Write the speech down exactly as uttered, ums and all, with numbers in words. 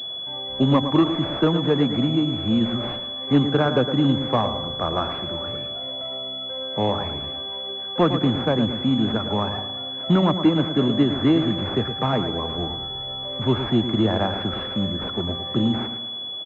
Uma procissão de alegria e risos, entrada triunfal no palácio do rei. Ó rei, pode pensar em filhos agora, não apenas pelo desejo de ser pai ou avô. Você criará seus filhos como príncipes